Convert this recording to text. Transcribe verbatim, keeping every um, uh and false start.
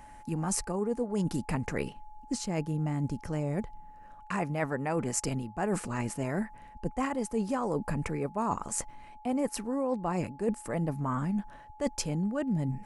"You must go to the Winkie Country," the Shaggy Man declared. "I've never noticed any butterflies there, but that is the Yellow Country of Oz, and it's ruled by a good friend of mine, the Tin Woodman."